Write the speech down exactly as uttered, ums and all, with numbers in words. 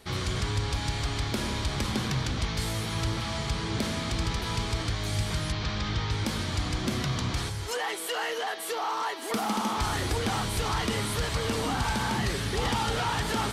They say that time flies, but our time is living away.